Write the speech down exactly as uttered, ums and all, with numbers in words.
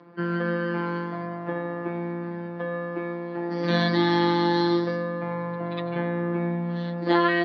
Na na na